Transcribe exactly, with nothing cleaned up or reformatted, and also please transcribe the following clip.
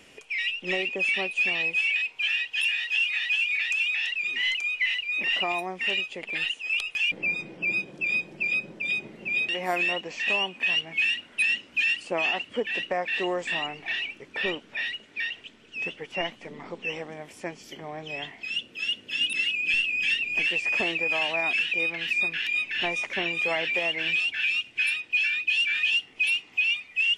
made this much noise. They're calling for the chickens. They have another storm coming. So I've put the back doors on the coop to protect them. I hope they have enough sense to go in there. I just cleaned it all out and gave them some nice clean dry bedding.